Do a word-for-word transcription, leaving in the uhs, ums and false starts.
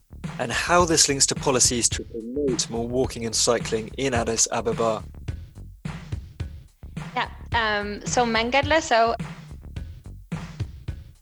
and how this links to policies to promote more walking and cycling in Addis Ababa. Ja, um, so Mengedle, so